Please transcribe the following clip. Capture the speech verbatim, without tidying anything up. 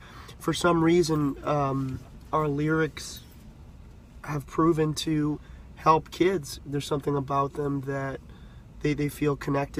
for some reason, um, our lyrics have proven to help kids. There's something about them that they, they feel connected